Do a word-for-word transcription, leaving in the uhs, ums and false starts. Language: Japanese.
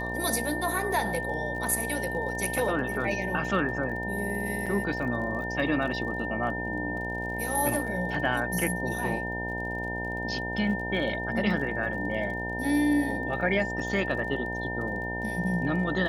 でも自分の判断でこう、まあ、裁量でこうじゃあ今日は絶対やろう。あ、そうですそうです。すごくその裁量のある仕事だなって思います。いやーでもただ結構こう、はい、実験って当たり外れがあるんで、うん、分かりやすく成果が出る月と、うんうん、何も出ない